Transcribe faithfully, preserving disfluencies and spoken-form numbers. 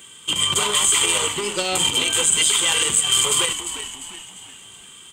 Niggas, this jealous.